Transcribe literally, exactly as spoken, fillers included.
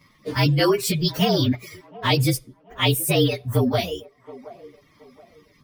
I know it should be Cain. I just, I say it the way.